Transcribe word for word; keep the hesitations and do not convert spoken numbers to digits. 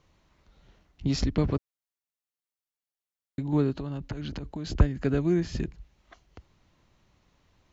Если папа года, то она также такой станет, когда вырастет.